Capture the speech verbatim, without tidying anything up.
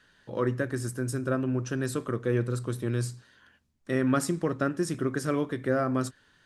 Ahorita que se estén centrando mucho en eso, creo que hay otras cuestiones eh, más importantes y creo que es algo que queda más